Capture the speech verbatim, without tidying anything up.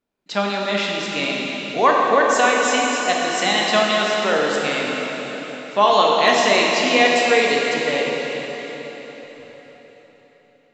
Antonio Missions game, or courtside seats at the San Antonio Spurs game. Follow S A T X Rated today.